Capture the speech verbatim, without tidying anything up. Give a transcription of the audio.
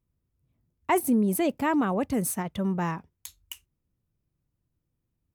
Azumi zai kama watan Satumba.